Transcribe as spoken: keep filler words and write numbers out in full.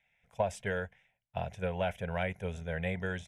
cluster uh, to their left and right. Those are their neighbors.